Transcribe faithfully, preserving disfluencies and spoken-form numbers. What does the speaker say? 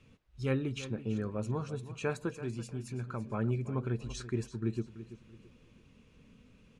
Я лично имел возможность участвовать в разъяснительных кампаниях Демократической Республики Конго.